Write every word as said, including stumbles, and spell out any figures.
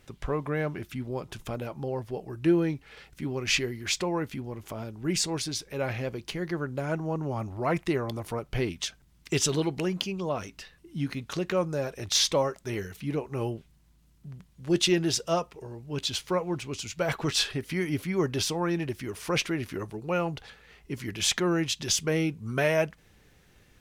the program, if you want to find out more of what we're doing, if you want to share your story, if you want to find resources, and I have a Caregiver nine one one right there on the front page. It's a little blinking light. You can click on that and start there. If you don't know which end is up or which is frontwards, which is backwards, if you if you are disoriented, if you're frustrated, if you're overwhelmed, if you're discouraged, dismayed, mad,